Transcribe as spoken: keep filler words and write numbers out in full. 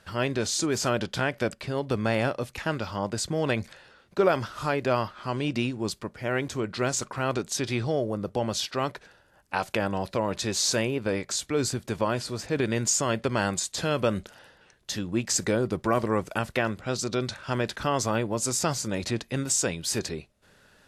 behind a suicide attack that killed the mayor of Kandahar this morning. Ghulam Haidar Hamidi was preparing to address a crowd at City Hall when the bomber struck. Afghan authorities say the explosive device was hidden inside the man's turban. Two weeks ago, the brother of Afghan President Hamid Karzai was assassinated in the same city.